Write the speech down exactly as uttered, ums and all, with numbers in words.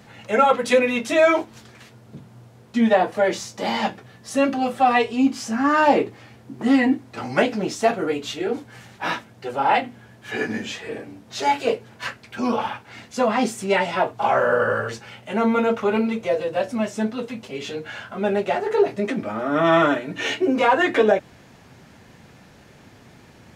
An opportunity to do that first step. Simplify each side. Then, don't make me separate you. Ah, divide. Finish him. Check it. So I see I have R's, and I'm going to put them together. That's my simplification. I'm going to gather, collect, and combine. Gather, collect.